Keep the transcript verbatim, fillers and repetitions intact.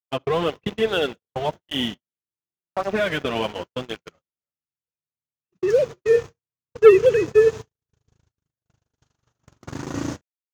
아, 그러면 피디는 정확히 상세하게 들어가면 어떤 일들?